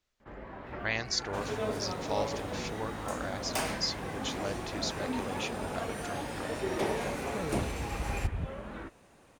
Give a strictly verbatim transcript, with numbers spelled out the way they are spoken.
Ransdorf was involved in four car accidents, which led to speculation about a drunk driving.